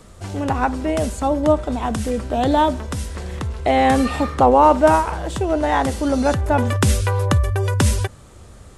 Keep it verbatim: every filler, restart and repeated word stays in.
بنعبي نسوق نعبي بعلب نحط طوابع، شغلنا يعني كله مرتب.